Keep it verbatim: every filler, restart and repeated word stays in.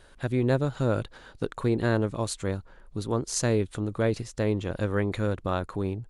Have you never heard that Queen Anne of Austria was once saved from the greatest danger ever incurred by a queen?